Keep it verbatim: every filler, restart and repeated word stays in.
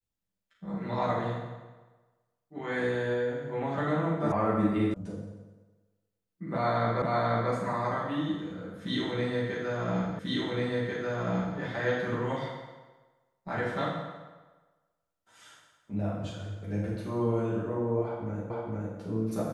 هم عربي و... ومهرجانات. عربي ايه ده؟ ب... ب... بسمع عربي. في أغنية كده في أغنية كده يا حياة الروح، عارفها؟ لا مش عارف، لا بترول الروح ما ما تقول صح.